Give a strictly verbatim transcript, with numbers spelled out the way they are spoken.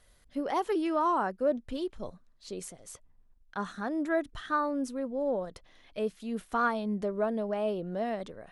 "Whoever you are, good people," she says. "A hundred pounds reward if you find the runaway murderer."